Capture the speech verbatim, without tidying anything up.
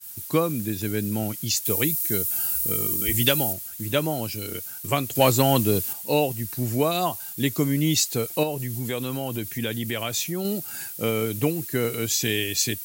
comme des événements historiques, euh, évidemment. Évidemment, je, vingt-trois ans de, hors du pouvoir, les communistes hors du gouvernement depuis la libération, euh, donc euh, c'est, c'est